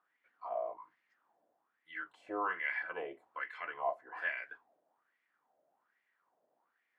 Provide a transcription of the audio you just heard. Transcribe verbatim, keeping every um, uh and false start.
Um, you're curing a headache by cutting off your head.